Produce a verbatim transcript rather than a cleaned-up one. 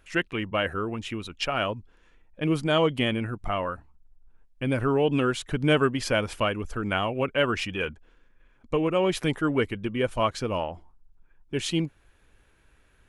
strictly by her when she was a child, and was now again in her power, and that her old nurse could never be satisfied with her now, whatever she did, but would always think her wicked to be a fox at all. There seemed